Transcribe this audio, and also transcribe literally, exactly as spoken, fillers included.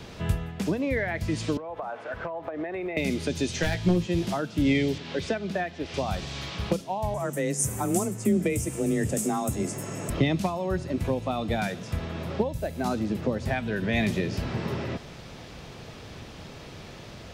Linear axes for robots are called by many names such as track motion, R T U, or seventh axis slide, but all are based on one of two basic linear technologies, cam followers and profile guides. Both technologies, of course, have their advantages.